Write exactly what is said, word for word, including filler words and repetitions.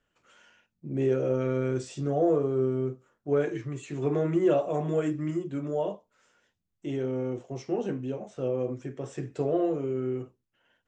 Mais euh, sinon, euh, ouais, je m'y suis vraiment mis à un mois et demi, deux mois. Et euh, franchement, j'aime bien, ça me fait passer le temps. euh,